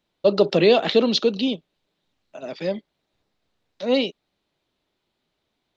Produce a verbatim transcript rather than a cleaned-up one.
ضجه بطريقه، اخرهم سكوت جيم. آه، فاهم. اي.